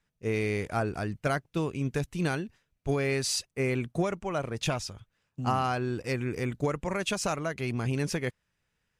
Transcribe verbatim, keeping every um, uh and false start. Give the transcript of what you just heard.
eh, al, al tracto intestinal, pues el cuerpo la rechaza. Mm. Al el, el cuerpo rechazarla, que imagínense que